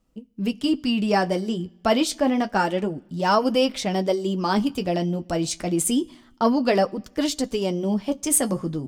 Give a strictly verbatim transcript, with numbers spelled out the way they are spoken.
ವಿಕಿಪೀಡಿಯಾದಲ್ಲಿ ಪರಿಷ್ಕರಣಕಾರರು ಯಾವುದೇ ಕ್ಷಣದಲ್ಲಿ ಮಾಹಿತಿಗಳನ್ನು ಪರಿಷ್ಕರಿಸಿ ಅವುಗಳ ಉತ್ಕೃಷ್ಟತೆಯನ್ನು ಹೆಚ್ಚಿಸಬಹುದು.